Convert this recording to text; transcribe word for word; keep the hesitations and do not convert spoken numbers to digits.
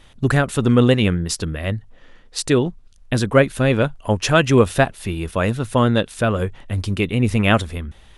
Look out for the millennium, Mister Man. Still, as a great favour, I'll charge you a fat fee if I ever find that fellow and can get anything out of him.